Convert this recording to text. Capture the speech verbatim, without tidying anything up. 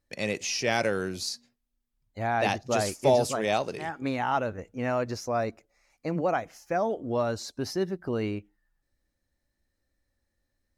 and it shatters yeah, that just, like, just false just, like, reality. Snap me out of it, you know, just like, and what I felt was specifically